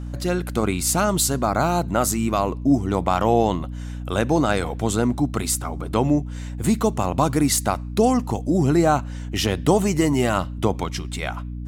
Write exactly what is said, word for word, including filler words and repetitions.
ktorý sám seba rád nazýval uhľobarón, lebo na jeho pozemku pri stavbe domu vykopal bagrista toľko uhlia, že dovidenia do počutia.